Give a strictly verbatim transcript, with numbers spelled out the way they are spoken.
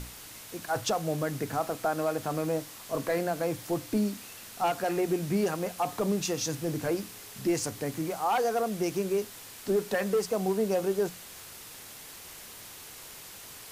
एक अच्छा मूवमेंट दिखा सकता है आने वाले समय में, और कहीं ना कहीं फोर्टी का लेवल भी हमें अपकमिंग सेशंस में दिखाई दे सकते हैं। क्योंकि आज अगर हम देखेंगे तो जो टेन डेज का मूविंग एवरेज